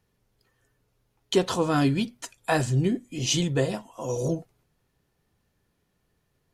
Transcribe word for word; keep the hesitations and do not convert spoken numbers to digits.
quatre-vingt-huit avenue Gilbert Roux